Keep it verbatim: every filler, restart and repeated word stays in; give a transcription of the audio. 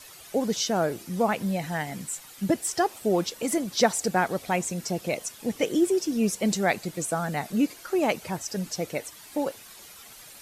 or the show right in your hands. But StubForge isn't just about replacing tickets. With the easy-to-use interactive designer, you can create custom tickets for